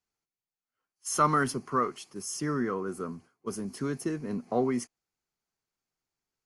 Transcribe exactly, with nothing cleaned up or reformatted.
Summers' approach to serialism was intuitive and always